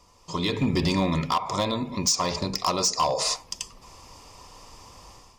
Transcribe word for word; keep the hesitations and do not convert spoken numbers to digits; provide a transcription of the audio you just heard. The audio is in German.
kontrollierten Bedingungen abbrennen und zeichnet alles auf.